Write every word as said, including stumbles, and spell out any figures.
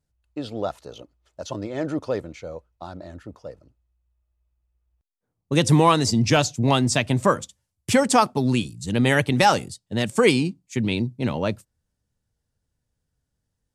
is leftism. That's on The Andrew Klavan Show. I'm Andrew Klavan. We'll get to more on this in just one second. First, Pure Talk believes in American values, and that free should mean, you know, like